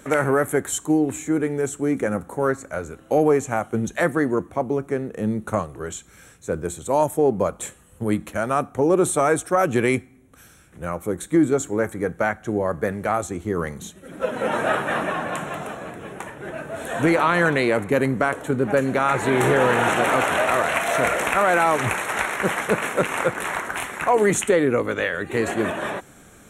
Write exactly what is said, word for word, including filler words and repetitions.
The horrific school shooting this week, and of course, as it always happens, every Republican in Congress said this is awful, but we cannot politicize tragedy. Now, if you'll excuse us, we'll have to get back to our Benghazi hearings. The irony of getting back to the Benghazi hearings. Okay, all right, sure. All right, I'll, I'll restate it over there in case you...